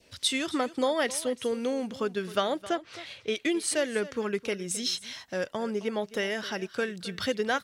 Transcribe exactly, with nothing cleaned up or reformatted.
Arthur, maintenant, elles sont au nombre de vingt et une seule pour le Calaisis euh, en élémentaire à l'école du Bray-de-Nard.